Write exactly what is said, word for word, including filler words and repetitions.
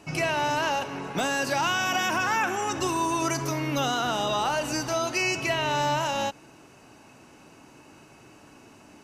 क्या मैं जा रहा हूँ दूर, तुम आवाज दोगी क्या?